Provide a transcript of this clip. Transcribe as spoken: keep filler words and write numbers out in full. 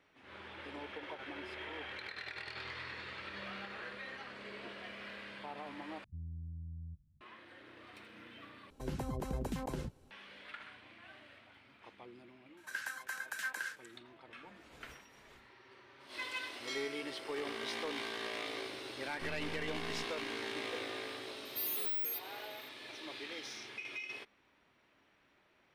tinutungkap ng screw para umangat. Kapal na nung ano, kapal na nung carbon. Nililinis po yung piston, ginagrinder yung piston mas mabilis.